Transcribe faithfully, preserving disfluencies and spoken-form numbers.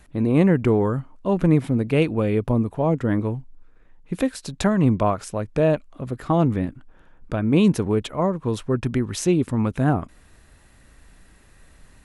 In the inner door, opening from the gateway upon the quadrangle, he fixed a turning box like that of a convent, by means of which articles were to be received from without.